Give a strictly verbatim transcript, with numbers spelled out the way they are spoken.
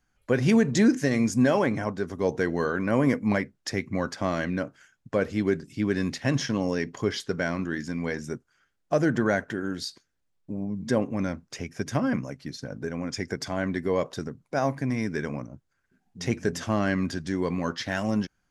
But he would do things knowing how difficult they were, knowing it might take more time. No, but he would he would intentionally push the boundaries in ways that other directors don't want to take the time, like you said. They don't want to take the time to go up to the balcony. They don't want to take the time to do a more challenging